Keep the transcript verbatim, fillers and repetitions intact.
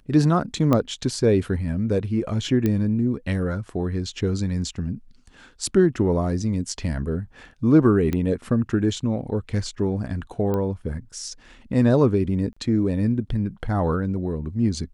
It is not too much to say for him that he ushered in a new era for his chosen instrument, spiritualizing its timbre, liberating it from traditional orchestral and choral effects, and elevating it to an independent power in the world of music.